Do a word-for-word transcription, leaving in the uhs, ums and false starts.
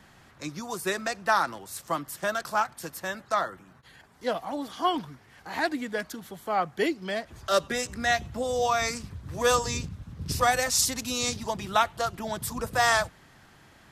and you was in McDonald's from ten o'clock to ten thirty. Yo, I was hungry. I had to get that two for five Big Mac. A Big Mac, boy? Really? Try that shit again, you gonna be locked up doing two to five.